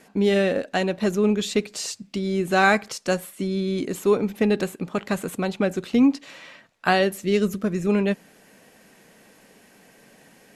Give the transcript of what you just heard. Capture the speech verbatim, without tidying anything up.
mir eine Person geschickt, die sagt, dass sie es so empfindet, dass im Podcast es manchmal so klingt, als wäre Supervision in der